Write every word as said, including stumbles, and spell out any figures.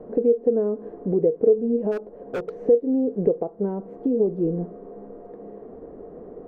května bude probíhat od sedmi do patnácti hodin.